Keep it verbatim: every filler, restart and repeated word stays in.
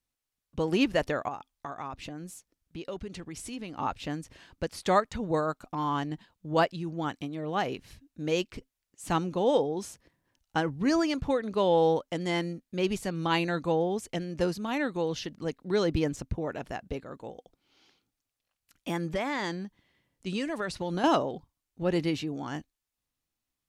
believe that there are, are options, be open to receiving options, but start to work on what you want in your life. Make some goals, a really important goal, and then maybe some minor goals. And those minor goals should like really be in support of that bigger goal. And then the universe will know what it is you want.